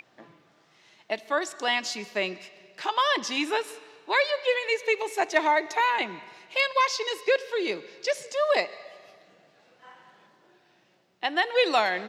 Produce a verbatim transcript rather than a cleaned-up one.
At first glance, you think, come on, Jesus, why are you giving these people such a hard time? Hand washing is good for you. Just do it. And then we learn